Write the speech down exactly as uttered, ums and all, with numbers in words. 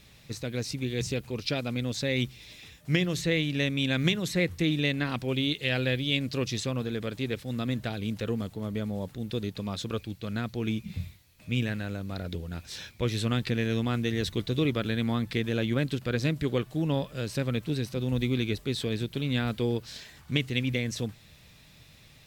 questa classifica che si è accorciata, meno sei meno sei il Milan, meno sette il Napoli, e al rientro ci sono delle partite fondamentali, Inter-Roma come abbiamo appunto detto, ma soprattutto Napoli-Milan al Maradona. Poi ci sono anche le domande degli ascoltatori, parleremo anche della Juventus per esempio. Qualcuno, eh, Stefano, e tu sei stato uno di quelli che spesso hai sottolineato, mette in evidenza un